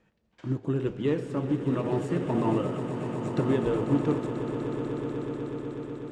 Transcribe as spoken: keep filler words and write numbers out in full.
Une couleur de pièce, ça veut dire qu'on avançait pendant le... C'est-à-dire de huit heures.